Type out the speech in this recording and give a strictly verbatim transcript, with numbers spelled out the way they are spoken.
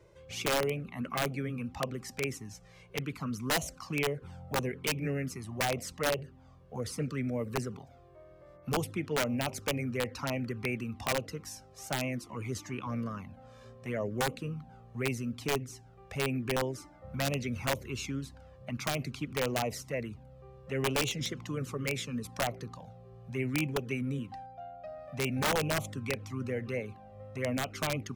sharing, and arguing in public spaces, it becomes less clear whether ignorance is widespread or simply more visible. Most people are not spending their time debating politics, science, or history online. They are working, raising kids, paying bills, managing health issues, and trying to keep their lives steady. Their relationship to information is practical. They read what they need. They know enough to get through their day. They are not trying to